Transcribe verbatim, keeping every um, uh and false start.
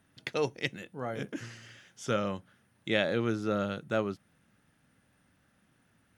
go in it. Right. So, yeah, it was, uh, that was